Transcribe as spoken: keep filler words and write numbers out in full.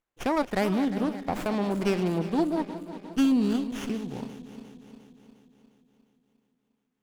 Сначала тройной взрост по самому древнему дубу и ничего.